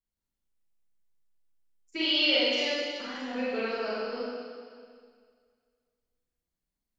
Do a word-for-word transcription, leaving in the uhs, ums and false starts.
Sí, de hecho, ay, no recuerdo cuánto.